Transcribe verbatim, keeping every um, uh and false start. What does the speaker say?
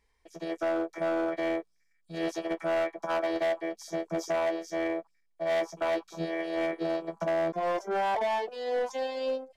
It's default loader. Using the correct polyandric synthesizer as my carrier input. That's what I'm using.